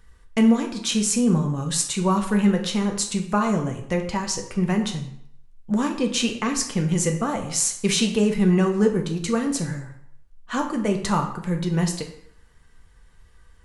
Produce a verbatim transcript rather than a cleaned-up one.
And why did she seem almost to offer him a chance to violate their tacit convention? Why did she ask him his advice if she gave him no liberty to answer her? How could they talk of her domestic